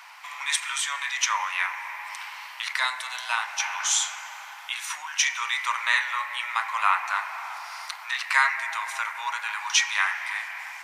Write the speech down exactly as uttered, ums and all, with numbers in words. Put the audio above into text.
Un'esplosione di gioia, il canto dell'Angelus, il fulgido ritornello Immacolata, nel candido fervore delle voci bianche,